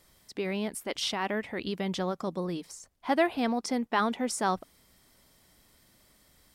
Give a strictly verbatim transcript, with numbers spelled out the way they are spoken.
experience that shattered her evangelical beliefs. Heather Hamilton found herself